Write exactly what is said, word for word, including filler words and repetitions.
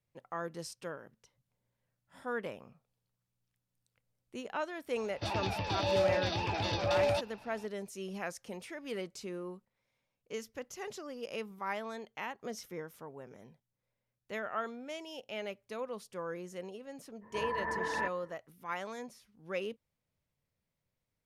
are disturbed, hurting. The other thing that Trump's popularity and rise to the presidency has contributed to is potentially a violent atmosphere for women. There are many anecdotal stories and even some data to show that violence, rape,